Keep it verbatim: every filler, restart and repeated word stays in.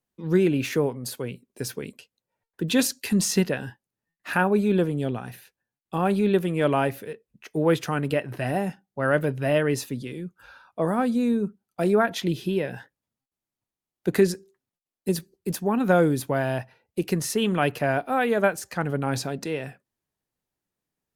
really short and sweet this week. But just consider, how are you living your life? Are you living your life always trying to get there, wherever there is for you? Or are you are you actually here? Because it's it's one of those where it can seem like, a, oh yeah, that's kind of a nice idea.